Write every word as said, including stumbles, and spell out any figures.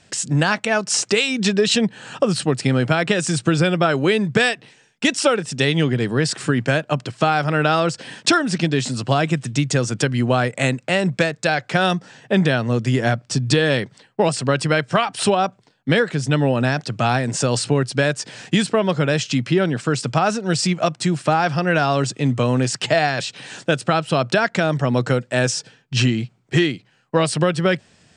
Knockout Stage edition of the Sports Gambling Podcast is presented by WynnBET. Get started today and you'll get a risk-free bet up to five hundred dollars. Terms and conditions apply. Get the details at W Y N N bet dot com and download the app today. We're also brought to you by PropSwap, America's number one app to buy and sell sports bets. Use promo code S G P on your first deposit and receive up to five hundred dollars in bonus cash. That's prop swap dot com, promo code S G P. We're also brought to you by